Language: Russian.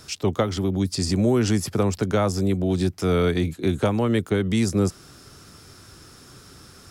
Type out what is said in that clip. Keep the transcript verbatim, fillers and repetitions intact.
что как же вы будете зимой жить, потому что газа не будет, экономика, бизнес.